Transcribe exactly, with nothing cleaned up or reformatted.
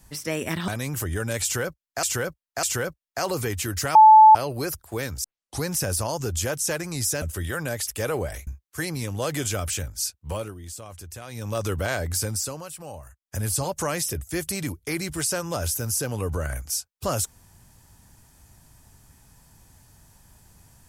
Stay at home. Planning for your next trip? S-Trip, S-Trip, elevate your travel style with Quince. Quince has all the jet-setting essentials for your next getaway. Premium luggage options, buttery soft Italian leather bags, and so much more. And it's all priced at fifty to eighty percent less than similar brands. Plus,